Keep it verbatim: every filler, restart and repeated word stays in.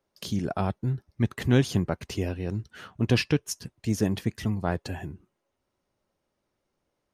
Kielarten mit Knöllchenbakterien unterstützt diese Entwicklung weiterhin.